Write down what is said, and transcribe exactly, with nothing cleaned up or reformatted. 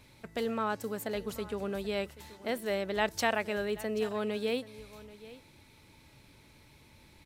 Pelma batzuk bezala ikusten ditugun horiek, ez, belar txarrak edo deitzen digun horiei,